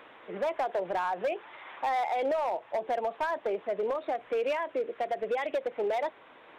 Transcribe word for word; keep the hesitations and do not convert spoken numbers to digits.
δέκατο βράδυ, ενώ ο θερμοστάτης σε δημόσια κτίρια κατά τη διάρκεια της ημέρας